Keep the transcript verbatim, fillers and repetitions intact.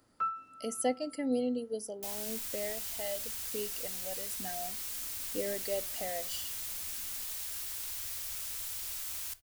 A second community was along Bearhead Creek in what is now Irrigate Parish.